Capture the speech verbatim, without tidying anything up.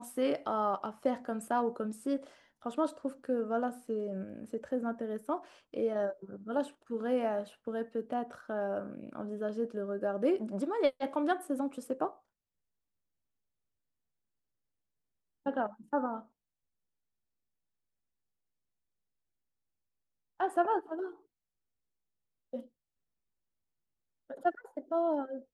penser à, à faire comme ça ou comme si. Franchement, je trouve que voilà, c'est, c'est très intéressant. Et euh, voilà, je pourrais, euh, je pourrais peut-être euh, envisager de le regarder. Dis-moi, il y a combien de saisons, tu sais pas? D'accord, ça va. Ah, ça va, ça va. Ça va, c'est pas.